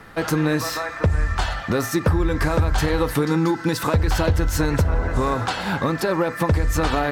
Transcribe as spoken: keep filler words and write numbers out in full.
Weitem nicht, dass die coolen Charaktere für nen Noob nicht freigeschaltet sind. Oh, und der Rap von Ketzerei